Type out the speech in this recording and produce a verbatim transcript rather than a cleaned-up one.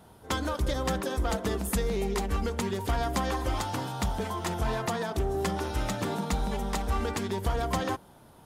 I don't care whatever them say. Make we the fire, fire. Make we the fire, fire go. Make we the fire, fire.